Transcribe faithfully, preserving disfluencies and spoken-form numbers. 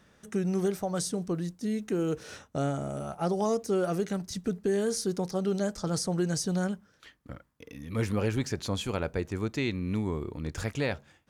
Une nouvelle formation politique euh, euh, à droite, avec un petit peu de P S, est en train de naître à l'Assemblée nationale ? Et moi, je me réjouis que cette censure, elle n'a pas été votée. Nous, euh, on est très clair.